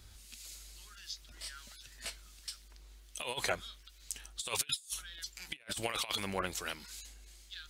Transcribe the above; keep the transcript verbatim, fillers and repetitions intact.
Oh, okay. So if it's, yeah, it's one o'clock in the morning for him.